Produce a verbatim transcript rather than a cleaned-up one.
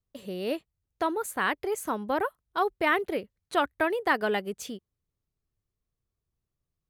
ହେ, ତମ ସାର୍ଟ୍‌ରେ ସମ୍ବର ଆଉ ପ୍ୟାଣ୍ଟ୍‌ରେ ଚଟଣୀ ଦାଗ ଲାଗିଛି ।